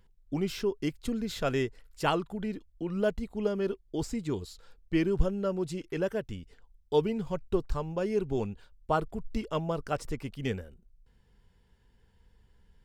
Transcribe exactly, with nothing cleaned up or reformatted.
উনিশশো একচল্লিশ সালে চালকুডির উল্লাটিকুলামের ওসি জোস পেরুভান্নামুঝি এলাকাটি অবিনহট্ট থামবাইয়ের বোন পারকুট্টি আম্মার কাছ থেকে কিনে নেন।